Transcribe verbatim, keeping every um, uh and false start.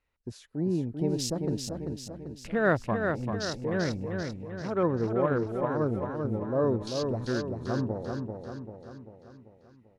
The scream came a second, second, second, terrifying, and staring, out over the water, falling in a low, scattered rumble.